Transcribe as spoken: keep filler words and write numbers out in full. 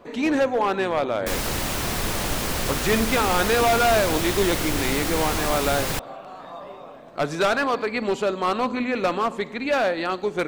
यकीन है वो आने वाला है, और जिनके आने वाला है उन्हीं को यकीन नहीं है कि वो आने वाला है। अज़ीज़ान मोहतरम, मुसलमानों के लिए लम्हा फिक्रिया है, यहाँ कोई